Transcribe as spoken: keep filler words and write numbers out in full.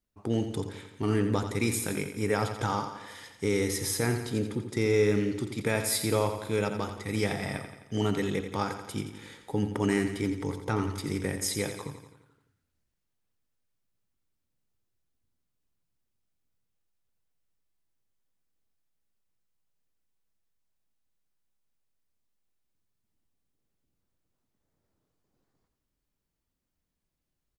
appunto, ma non il batterista che in realtà eh, se senti in, tutte- in tutti i pezzi rock la batteria è una delle parti componenti importanti dei pezzi, ecco.